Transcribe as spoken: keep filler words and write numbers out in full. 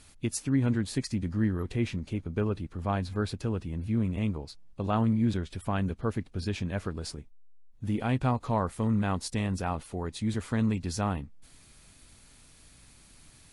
Its three hundred sixty degree rotation capability provides versatility in viewing angles, allowing users to find the perfect position effortlessly. The iPal Car phone mount stands out for its user-friendly design.